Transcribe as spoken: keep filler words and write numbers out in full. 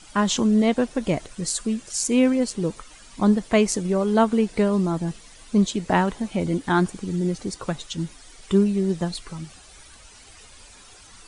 I shall never forget the sweet, serious look on the face of your lovely girl mother when she bowed her head in answer to the minister's question, "Do you thus promise?"